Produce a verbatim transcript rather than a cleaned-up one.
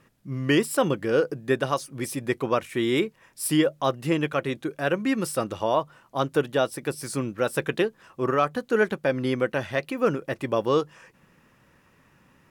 මේ සමග දෙදහස් විසි දෙක වර්ෂයේ සිය අධ්‍යයන කටයුතු ඇරඹීම සඳහා අන්තර්ජාතික සිසුන් රැසකට රට තුළට පැමිණීමට හැකිවනු ඇති බව